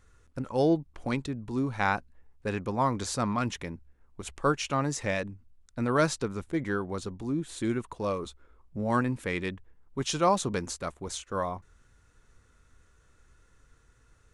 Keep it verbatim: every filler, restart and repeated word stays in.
An old pointed blue hat that had belonged to some munchkin was perched on his head, and the rest of the figure was a blue suit of clothes, worn and faded, which had also been stuffed with straw.